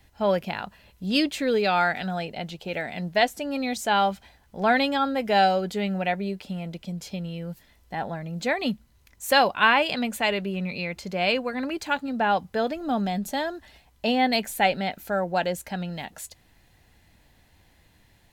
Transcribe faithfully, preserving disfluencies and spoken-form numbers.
Holy cow. You truly are an elite educator, investing in yourself, learning on the go, doing whatever you can to continue that learning journey. So I am excited to be in your ear today. We're going to be talking about building momentum and excitement for what is coming next.